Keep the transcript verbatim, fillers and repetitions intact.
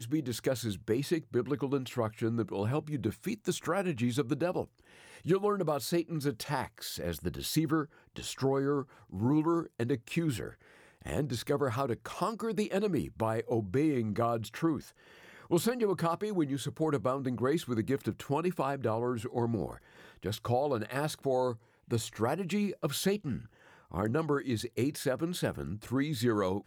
B discusses basic biblical instruction that will help you defeat the strategies of the devil. You'll learn about Satan's attacks as the deceiver, destroyer, ruler, and accuser, and discover how to conquer the enemy by obeying God's truth. We'll send you a copy when you support Abounding Grace with a gift of twenty-five dollars or more. Just call and ask for The Strategy of Satan. Our number is eight seven seven, three zero